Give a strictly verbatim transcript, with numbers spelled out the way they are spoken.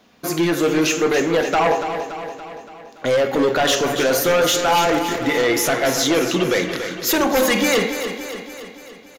conseguir resolver os probleminha e tal, é, colocar as configurações, tá, e, e sacar esse dinheiro, tudo bem. Se não conseguir,